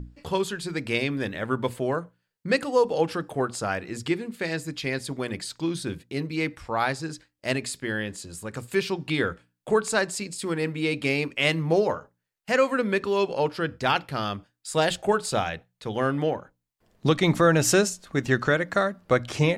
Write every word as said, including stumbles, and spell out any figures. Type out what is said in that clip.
Closer to the game than ever before, Michelob Ultra Courtside is giving fans the chance to win exclusive N B A prizes and experiences like official gear, courtside seats to an N B A game, and more. Head over to michelob ultra dot com slash courtside to learn more. Looking for an assist with your credit card but can't